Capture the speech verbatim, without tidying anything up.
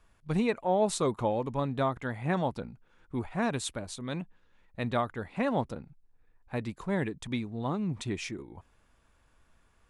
But he had also called upon Doctor Hamilton, who had a specimen, and Doctor Hamilton had declared it to be lung tissue.